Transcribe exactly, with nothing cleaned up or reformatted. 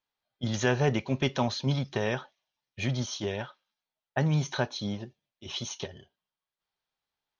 Ils avaient des compétences militaires, judiciaires, administratives et fiscales.